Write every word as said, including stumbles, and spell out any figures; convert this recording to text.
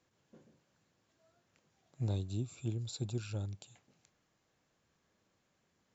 найди фильм содержанки